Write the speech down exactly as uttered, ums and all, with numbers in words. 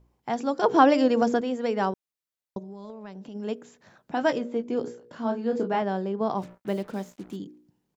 As local public universities make their world ranking leagues, private institutes continue to bear the label of mediocrity